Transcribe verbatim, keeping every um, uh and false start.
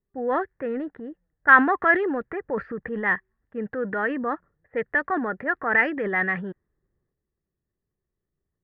ପୁଅ ତେଣିକି କାମ କରି ମୋତେ ପୋଷୁଥିଲା, କିନ୍ତୁ ଦଇବ ସେତକ ମଧ୍ୟ କରାଇ ଦେଲା ନାହିଁ।